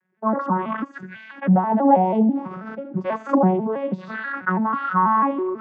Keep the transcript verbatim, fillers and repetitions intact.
By the way, this language, I'm a high.